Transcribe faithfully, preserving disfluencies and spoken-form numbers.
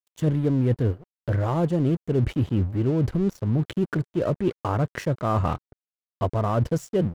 आश्चर्यं यत् राजनेतृभिः विरोधं सम्मुखीकृत्य अपि आरक्षकाः अपराधस्य